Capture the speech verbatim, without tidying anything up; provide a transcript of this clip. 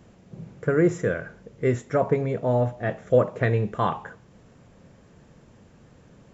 Teresa is dropping me off at Fort Canning Park